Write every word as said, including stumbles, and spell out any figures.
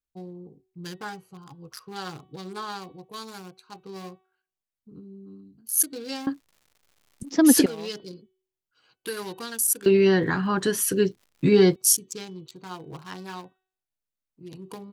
我没办法，我出来了，我那我关了差不多，嗯，四个月，这么四个久？月的，对，我关了四个月，然后这四个月期间，你知道我还要员工